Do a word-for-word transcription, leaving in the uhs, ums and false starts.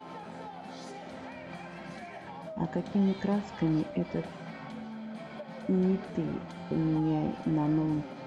А какими красками этот не ты, поменяй на новом